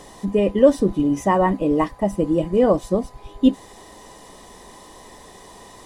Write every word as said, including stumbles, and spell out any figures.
Los utilizaban en las cacerías de osos y